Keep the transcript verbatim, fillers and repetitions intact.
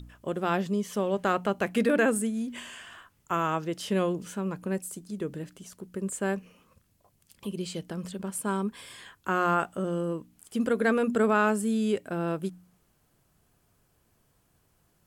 odvážný solo táta taky dorazí a většinou se nakonec cítí dobře v té skupince, i když je tam třeba sám. A uh, tím programem provází uh,